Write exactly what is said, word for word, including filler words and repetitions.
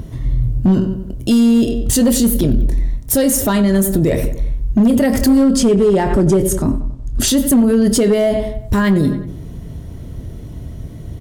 I przede wszystkim, co jest fajne na studiach, nie traktują Ciebie jako dziecko. Wszyscy mówią do Ciebie pani.